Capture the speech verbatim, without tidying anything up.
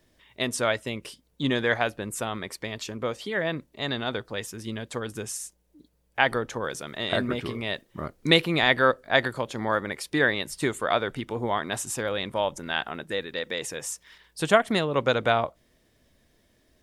And so I think, you know, there has been some expansion both here and, and in other places, you know, towards this agritourism and, and making it, right. making agri- agriculture more of an experience too for other people who aren't necessarily involved in that on a day-to-day basis. So talk to me a little bit about